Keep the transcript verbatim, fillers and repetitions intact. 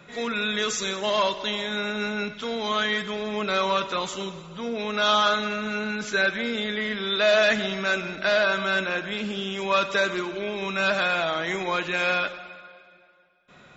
كل صراط توعدون وتصدون عن سبيل الله من آمن به وتبغونها عوجا